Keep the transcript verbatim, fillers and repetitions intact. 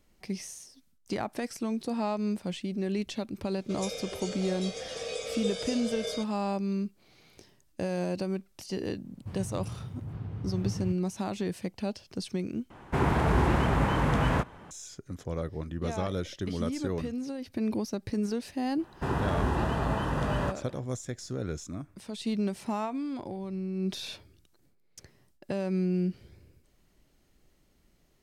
die Abwechslung zu haben, verschiedene Lidschattenpaletten auszuprobieren, viele Pinsel zu haben, äh, damit äh, das auch so ein bisschen Massageeffekt hat, das Schminken. Im Vordergrund, die basale ja, Stimulation. Ich liebe Pinsel, ich bin ein großer Pinselfan. Ja. Es hat auch was Sexuelles, ne? Verschiedene Farben und ähm,